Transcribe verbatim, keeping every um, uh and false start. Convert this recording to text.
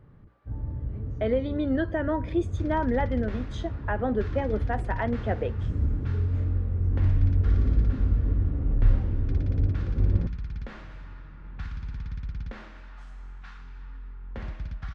Elle élimine notamment Kristina Mladenovic avant de perdre face à Annika Beck.